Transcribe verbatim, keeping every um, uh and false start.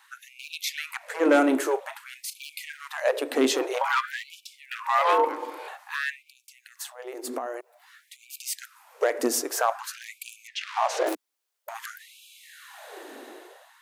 peer-learning group between ski education in environment, and I think it's really inspiring to have these practice examples like in Japan.